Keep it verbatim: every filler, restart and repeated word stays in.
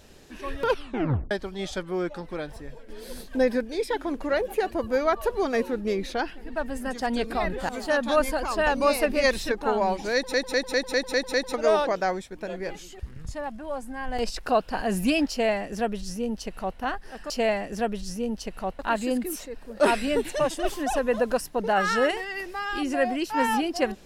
Najtrudniejsze były konkurencje. Najtrudniejsza konkurencja to była, co było najtrudniejsze? Chyba wyznaczanie kąta. Trzeba było, trzeba było sobie wierszy położyć. Czego układałyśmy ten wiersz? Trzeba było znaleźć kota, zdjęcie, zrobić zdjęcie kota, się, zrobić zdjęcie kota, a więc, a więc poszłyśmy sobie do gospodarzy i zrobiliśmy zdjęcie